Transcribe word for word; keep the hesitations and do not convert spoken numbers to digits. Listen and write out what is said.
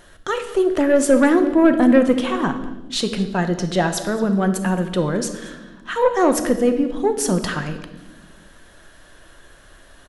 "I think there is a round board under the cap," she confided to Jasper when once out of doors. "How else could they be pulled so tight?"